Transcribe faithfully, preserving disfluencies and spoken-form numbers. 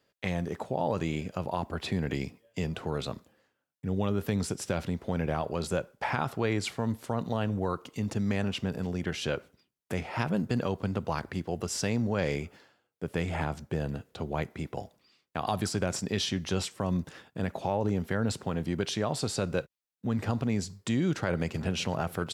and equality of opportunity in tourism. You know, one of the things that Stephanie pointed out was that pathways from frontline work into management and leadership, they haven't been open to Black people the same way that they have been to white people. Now, obviously, that's an issue just from an equality and fairness point of view, but she also said that when companies do try to make intentional efforts